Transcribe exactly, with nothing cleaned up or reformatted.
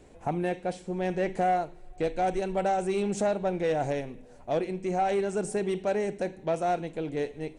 हमने कश्फ में देखा कि कादियान बड़ा अजीम शहर बन गया है और इंतहाई नज़र से भी परे तक बाजार निकल गए